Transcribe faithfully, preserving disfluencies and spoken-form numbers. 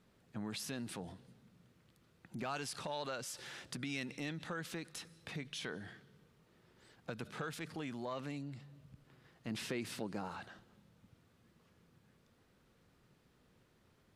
and we're sinful. God has called us to be an imperfect picture of the perfectly loving and faithful God.